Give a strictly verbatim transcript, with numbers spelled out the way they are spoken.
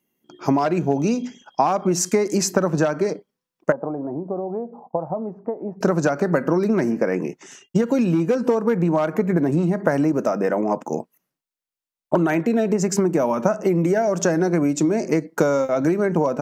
हमारी होगी, आप इसके इस तरफ जाके पेट्रोलिंग नहीं करोगे और हम इसके इस तरफ जाके पेट्रोलिंग नहीं करेंगे। ये कोई लीगल तौर पे डिमार्केटेड नहीं है, पहले ही बता दे रहा हूं आपको। और नाइनटीन नाइंटी सिक्स में क्या हुआ था, इंडिया और चाइना के बीच में एक अग्रीमेंट हुआ था